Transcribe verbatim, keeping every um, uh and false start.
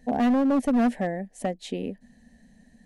Well, I know nothing of her, said she.